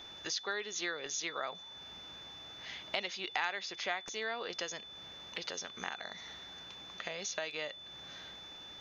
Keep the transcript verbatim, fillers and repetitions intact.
The square root of zero is zero. And if you add or subtract zero, it doesn't it doesn't matter. Okay, so I get